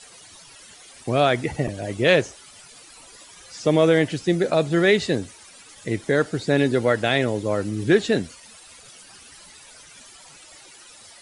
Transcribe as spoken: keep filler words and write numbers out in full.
Well, I, I guess. Some other interesting observations. A fair percentage of our dinos are musicians.